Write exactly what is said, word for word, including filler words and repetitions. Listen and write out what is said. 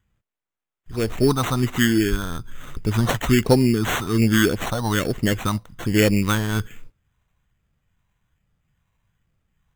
sehr froh, dass er nicht die, dass er nicht dazu gekommen ist, irgendwie auf Cyberware aufmerksam zu werden, weil